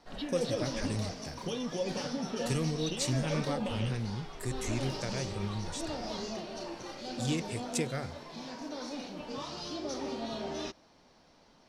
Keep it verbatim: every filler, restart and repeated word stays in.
포즈가 발행했다. 그러므로 진한과 반한이 그 뒤를 따라 일어난 것이다. 이에 백제가